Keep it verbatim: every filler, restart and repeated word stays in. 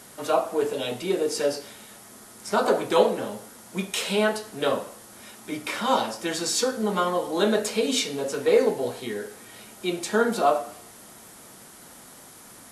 comes up with an idea that says, it's not that we don't know, we can't know. Because there's a certain amount of limitation that's available here in terms of